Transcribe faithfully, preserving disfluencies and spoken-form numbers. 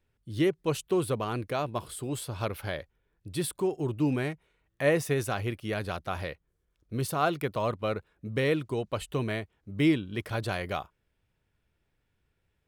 یہ پشتو زبان کا مخصوص حرف ہے جس کو اردو میں اَے سے ظاہر کیا جاتا ہے، مثال کے طور پر بیل کو پشتو میں بیل لکھا جائے گا۔